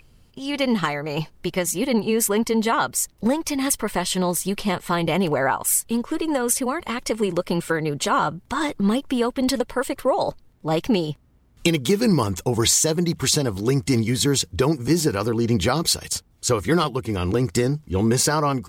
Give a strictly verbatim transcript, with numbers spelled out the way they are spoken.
You didn't hire me because you didn't use LinkedIn Jobs. LinkedIn has professionals you can't find anywhere else, including those who aren't actively looking for a new job, but might be open to the perfect role, like me. In a given month, over seventy percent of LinkedIn users don't visit other leading job sites. So if you're not looking on LinkedIn, you'll miss out on